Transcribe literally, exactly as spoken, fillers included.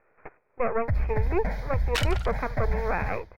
that when she leaves when she leaves the company, right,